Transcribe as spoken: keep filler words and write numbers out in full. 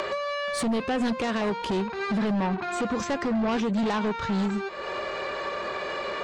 Ce n'est pas un karaoké, vraiment, c'est pour ça que moi je dis la reprise.